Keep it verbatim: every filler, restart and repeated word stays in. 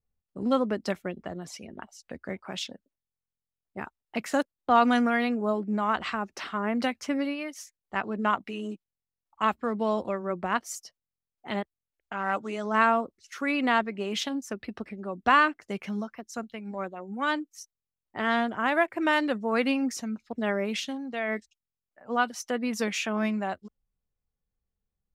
a little bit different than a C M S, but great question. Yeah. Accessible online learning will not have timed activities. That would not be operable or robust. And uh, we allow free navigation so people can go back. They can look at something more than once. And I recommend avoiding some full narration. There, a lot of studies are showing that